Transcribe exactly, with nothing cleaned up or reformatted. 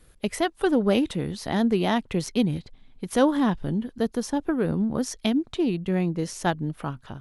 Except for the waiters and the actors in it, it so happened that the supper-room was empty during this sudden fracas.